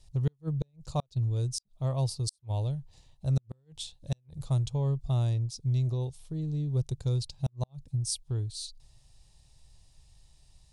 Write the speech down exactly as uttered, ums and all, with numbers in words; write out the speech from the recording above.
The riverbank cottonwoods are also smaller, and the birch and contour pines mingle freely with the coast hemlock and spruce.